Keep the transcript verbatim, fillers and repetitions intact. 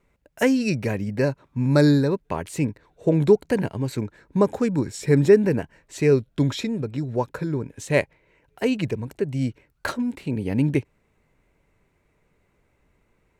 ꯑꯩꯒꯤ ꯒꯥꯔꯤꯗ ꯃꯜꯂꯕ ꯄꯥꯔꯠꯁꯤꯡ ꯍꯣꯡꯗꯣꯛꯇꯅ ꯑꯃꯁꯨꯡ ꯃꯈꯣꯏꯕꯨ ꯁꯦꯝꯖꯟꯗꯅ ꯁꯦꯜ ꯇꯨꯡꯁꯤꯟꯕꯒꯤ ꯋꯥꯈꯜꯂꯣꯟ ꯑꯁꯦ ꯑꯩꯒꯤꯗꯃꯛꯇꯗꯤ ꯈꯝ ꯊꯦꯡꯅ ꯌꯥꯅꯤꯡꯗꯦ ꯫